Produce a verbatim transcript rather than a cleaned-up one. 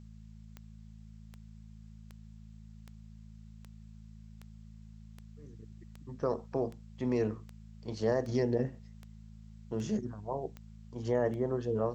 Então, pô, primeiro, engenharia, né? No geral, engenharia no geral